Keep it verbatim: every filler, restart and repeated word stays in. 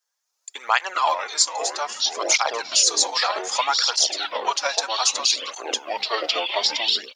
In meinen Augen ist Gustav vom Scheitel bis zur Sohle ein frommer Christ, urteilte Pastor Sigmund.